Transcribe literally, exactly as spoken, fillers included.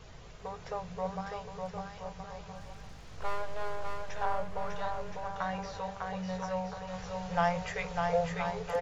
Butobromide, Triborogen, Isofenazole, nitric, nitric.